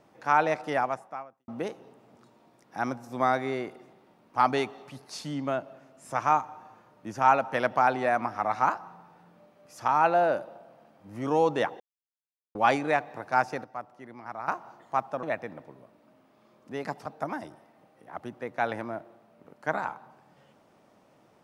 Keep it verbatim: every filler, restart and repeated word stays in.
කාලයක් ඒ අවස්ථාව තිබ්බේ ඇමතිතුමාගේ පඹේ පිච්චීම සහ විශාල පෙළපාලි යෑම හරහා විශාල විරෝධයක් වෛරයක් ප්‍රකාශයට පත් කිරීම හරහා පත්තර වැටෙන්න පුළුවන්. ඒකත් තමයි අපිත් එක්කල් එහෙම කරා.